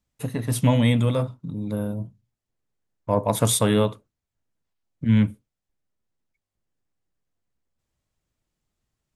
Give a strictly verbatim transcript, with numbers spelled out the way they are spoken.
فاكر اسمهم ايه دول ال أربعتاشر صياد. امم